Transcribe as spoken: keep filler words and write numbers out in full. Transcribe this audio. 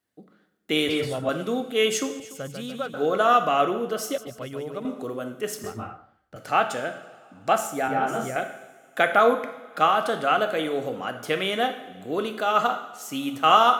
ते स्वबन्दूकेषु सजीवगोलाबारूदस्य उपयोगं कुर्वन्ति स्म, तथा च बस् यानस्य कटौट् काचजालकयोः माध्यमेन गोलिकाः सीधा